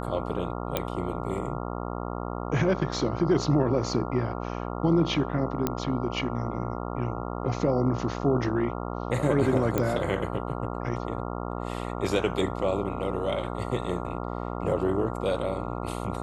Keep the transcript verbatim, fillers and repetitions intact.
competent, like, human being? I think so. I think that's more or less it. Yeah, one, that you're competent. Two, that you're not a you know a felon for forgery or anything like that. Right? Yeah. Is that a big problem in notary in notary work that um